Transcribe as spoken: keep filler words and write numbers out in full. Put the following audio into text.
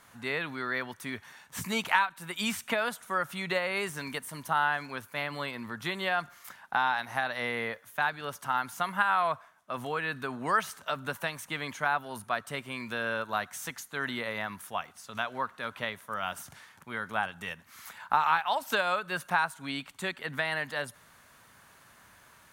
did. We were able to sneak out to the East Coast for a few days and get some time with family in Virginia uh, and had a fabulous time. Somehow avoided the worst of the Thanksgiving travels by taking the like six thirty a.m. flight. So that worked okay for us. We were glad it did. Uh, I also, this past week, took advantage as